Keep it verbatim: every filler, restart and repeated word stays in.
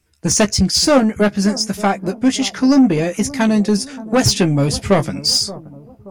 The setting sun represents the fact that British Columbia is Canada's westernmost province.